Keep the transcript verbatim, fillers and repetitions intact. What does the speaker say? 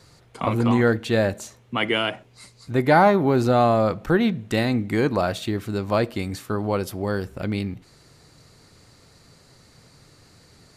of the New York Jets. My guy. The guy was uh pretty dang good last year for the Vikings for what it's worth. I mean,